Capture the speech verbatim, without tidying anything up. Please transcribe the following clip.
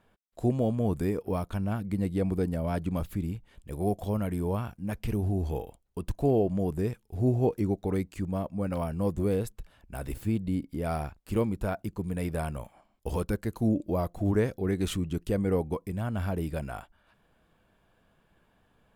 Kuma ũmũthĩ wa kana nginyagia mũthenya wa Jumapili nĩ gũgũkorwo na riũa na kĩrũhuho. Ũtukũ wa ũmũthĩ huho igũkorwo ikiuma mwena wa northwest na thibidi ya kilomita ikũmi na ithano. Ũhotekeku wa kure ũrĩ gĩcunjĩ kĩa mĩrongo ĩnana harĩ igana.